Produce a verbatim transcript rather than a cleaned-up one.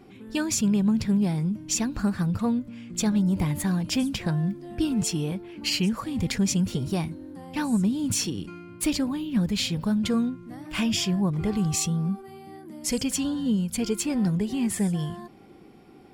优行联盟成员香鹏航空将为你打造真诚、便捷、实惠的出行体验，让我们一起在这温柔的时光中开始我们的旅行。随着机翼在这渐浓的夜色里